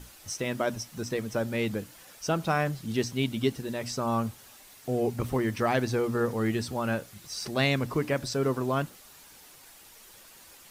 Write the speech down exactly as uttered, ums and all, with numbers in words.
stand by the, the statements I've made, but sometimes you just need to get to the next song or before your drive is over, or you just want to slam a quick episode over lunch.